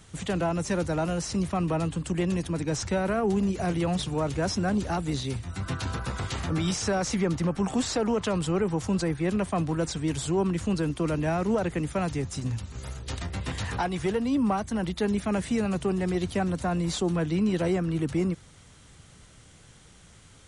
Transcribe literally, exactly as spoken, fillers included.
Fitrandahana tsy ara-dalàna sy ny fanombanany tontolo iainana eto Madagasikara hoy ny Alliance Voargas na ny A V G. Miisa sivy amby dimapolo kosa lohatra amin'izao ireo voafonja iverina fa mbola tsy very zo amin'ny fonjan'ny taolany aro araka ny fanadihadiana. Any ivelany maty nandritra ny fanafirana nataon'ny Amerikanina tany Somalia ny iray amin'ny lehibeny